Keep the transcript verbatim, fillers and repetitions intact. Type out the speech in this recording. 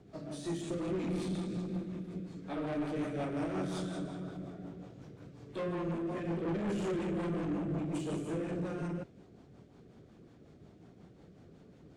συστολής αλλά και Γαλάς των εντολές ζωικών Ιστοφέρετα